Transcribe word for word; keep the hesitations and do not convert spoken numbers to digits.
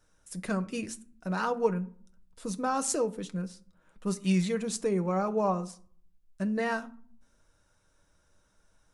to come east, and I wouldn't. 'Twas my selfishness. 'Twas easier to stay where I was. And now